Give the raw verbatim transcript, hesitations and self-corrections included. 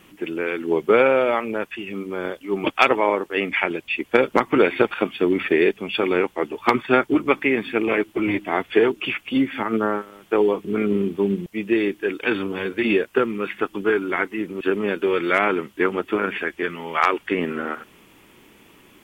الوباء، عندنا فيهم اليوم أربعة وأربعين حالة شفاء، مع كل أسف خمسة وفيات، وإن شاء الله يقعدوا خمسة والبقية إن شاء الله يكون يتعافوا. كيف كيف عندنا توا من ضمن بداية الأزمة هذه تم استقبال العديد من جميع دول العالم. اليوم تونس كانوا عالقين